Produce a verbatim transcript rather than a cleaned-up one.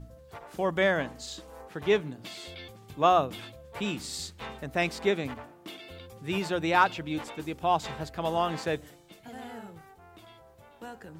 forbearance, forgiveness, love, peace, and thanksgiving. These are the attributes that the apostle has come along and said, hello, welcome.